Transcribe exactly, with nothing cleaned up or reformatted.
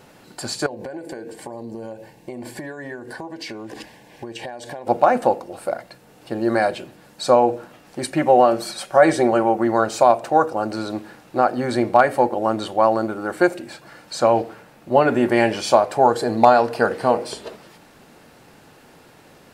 to still benefit from the inferior curvature, which has kind of a bifocal effect. Can you imagine? So these people, surprisingly, will be wearing soft toric lenses and not using bifocal lenses well into their fifties. So one of the advantages of soft torics in mild keratoconus.